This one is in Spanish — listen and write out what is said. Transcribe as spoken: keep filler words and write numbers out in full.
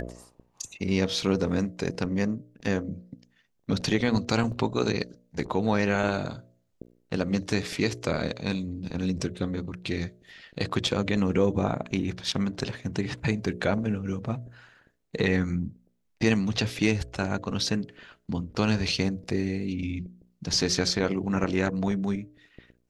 Sí, absolutamente. También eh, me gustaría que me contara un poco de, de cómo era el ambiente de fiesta en, en el intercambio, porque he escuchado que en Europa, y especialmente la gente que está de intercambio en Europa, em, tienen mucha fiesta, conocen montones de gente y no sé, se hace alguna realidad muy, muy